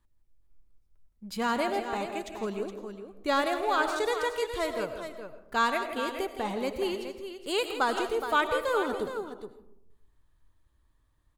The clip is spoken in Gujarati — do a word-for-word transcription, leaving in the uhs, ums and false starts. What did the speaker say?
જ્યારે મેં પેકેજ ખોલ્યું ત્યારે હું આશ્ચર્યચકિત થઈ ગયો કારણ કે તે પહેલેથી જ એક બાજુથી ફાટી ગયું હતું.